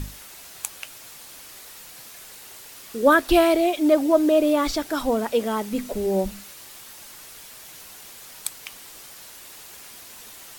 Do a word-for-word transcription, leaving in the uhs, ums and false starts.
Wa kere niguo mĩĩrĩ ya Shakahola ĩgathikwo.